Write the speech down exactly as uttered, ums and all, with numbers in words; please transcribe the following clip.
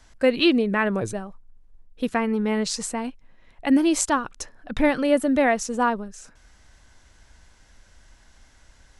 "Good evening, mademoiselle," he finally managed to say, and then he stopped, apparently as embarrassed as I was.